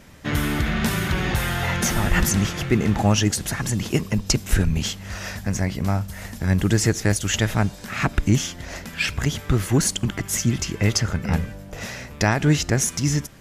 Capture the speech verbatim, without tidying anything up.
Haben Sie nicht, ich bin in Branche X Y, haben Sie nicht irgendeinen Tipp für mich? Dann sage ich immer, wenn du das jetzt wärst, du Stefan, hab ich, sprich bewusst und gezielt die Älteren an. Dadurch, dass diese